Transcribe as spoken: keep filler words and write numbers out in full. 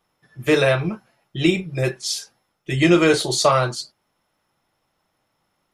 Wilhelm Leibniz, the universal science.